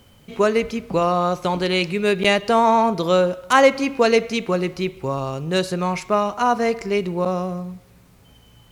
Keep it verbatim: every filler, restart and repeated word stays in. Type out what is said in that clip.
Pois, les petits pois sont des légumes bien tendres. Ah, les petits pois, les petits pois, les petits pois ne se mangent pas avec les doigts.